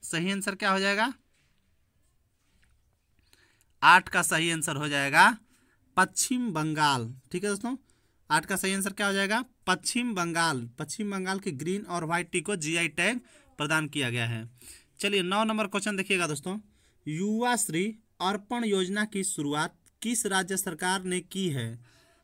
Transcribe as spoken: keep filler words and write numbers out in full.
सही आंसर क्या हो जाएगा? आठ का सही आंसर हो जाएगा पश्चिम बंगाल। ठीक है दोस्तों, आठ का सही आंसर क्या हो जाएगा? पश्चिम बंगाल। पश्चिम बंगाल के ग्रीन और व्हाइट टी को जीआई टैग प्रदान किया गया है। चलिए नौ नंबर क्वेश्चन देखिएगा दोस्तों। युवा श्री अर्पण योजना की शुरुआत किस राज्य सरकार ने की है?